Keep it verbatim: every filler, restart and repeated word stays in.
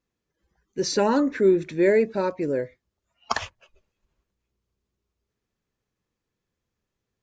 The song proved very popular.